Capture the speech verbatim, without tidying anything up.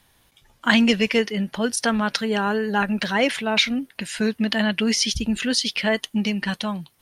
Eingewickelt in Polstermaterial lagen drei Flaschen, gefüllt mit einer durchsichtigen Flüssigkeit, in dem Karton.